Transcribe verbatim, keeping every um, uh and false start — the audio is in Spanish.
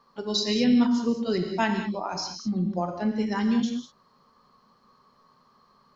serían más fruto del pánico, así como importantes daños